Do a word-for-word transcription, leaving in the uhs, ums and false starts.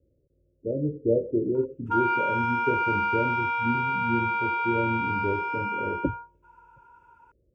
Damit gab der erste große Anbieter von Fernbuslinienverkehren in Deutschland auf.